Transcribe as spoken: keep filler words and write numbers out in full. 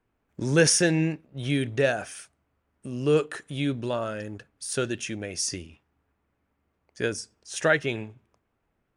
Listen, you deaf. Look, you blind, so that you may see. See, that's striking